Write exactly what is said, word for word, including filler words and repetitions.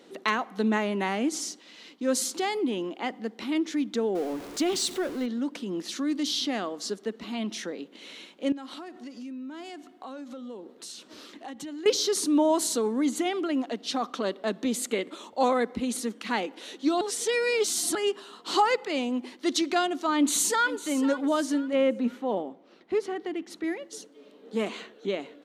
without the mayonnaise. You're standing at the pantry door, desperately looking through the shelves of the pantry in the hope that you may have overlooked a delicious morsel resembling a chocolate, a biscuit, or a piece of cake. You're seriously hoping that you're going to find something that wasn't there before. Who's had that experience? Yeah, yeah.